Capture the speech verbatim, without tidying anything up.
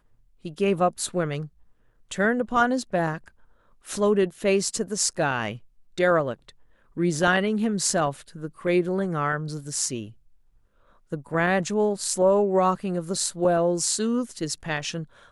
He gave up swimming, turned upon his back, floated face to the sky, derelict, resigning himself to the cradling arms of the sea. The gradual, slow rocking of the swells soothed his passion